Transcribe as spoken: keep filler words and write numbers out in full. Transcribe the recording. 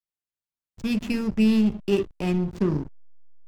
G Q B eight N two.